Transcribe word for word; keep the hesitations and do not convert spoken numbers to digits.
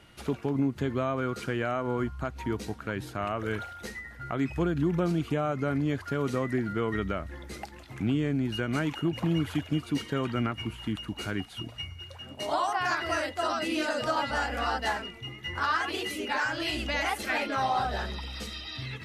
Sto pognute glave očajavao i patio pokraj Save, ali pored ljubavnih jada nije hteo da ode iz Beograda. Nije ni za najkrupniju sitnicu hteo da napusti Čukaricu. O, kako je to bio dobar rodan, Adi ciganlić beskrajno odan.